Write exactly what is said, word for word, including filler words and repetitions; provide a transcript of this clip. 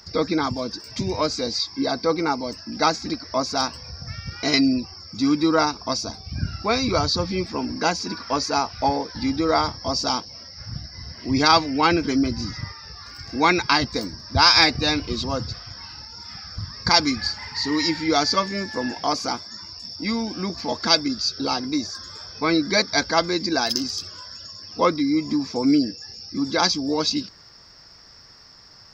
talking about two ulcers. We are talking about gastric ulcer and duodenal ulcer. When you are suffering from gastric ulcer or duodenal ulcer, we have one remedy, one item. That item is what? Cabbage. So if you are suffering from ulcer, you look for cabbage like this. When you get a cabbage like this, what do you do for me? You just wash it